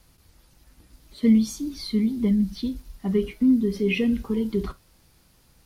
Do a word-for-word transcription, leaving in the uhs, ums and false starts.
Celui-ci se lie d'amitié avec une de ses jeunes collègues de travail.